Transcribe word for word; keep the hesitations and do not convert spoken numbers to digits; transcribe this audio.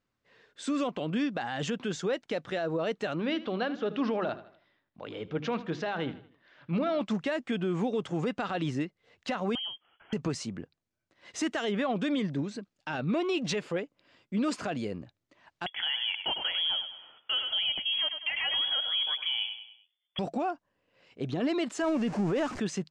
Sous-entendu, bah, je te souhaite qu'après avoir éternué, ton âme soit toujours là. Bon, il y avait peu de chances que ça arrive. Moins en tout cas que de vous retrouver paralysé. Car oui, c'est possible. C'est arrivé en deux mille douze à Monique Jeffrey, une Australienne. Pourquoi ? Eh bien, les médecins ont découvert que c'est